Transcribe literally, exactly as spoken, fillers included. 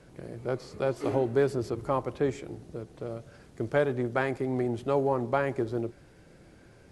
Okay? That's, that's the whole business of competition, that uh, competitive banking means no one bank is in a